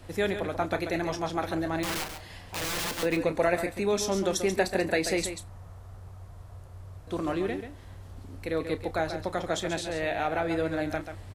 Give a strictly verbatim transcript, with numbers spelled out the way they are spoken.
y por lo tanto aquí tenemos más margen de maniobra. Poder incorporar efectivos son doscientos treinta y seis turno libre. Creo que pocas, en pocas ocasiones eh, habrá habido en el ayuntamiento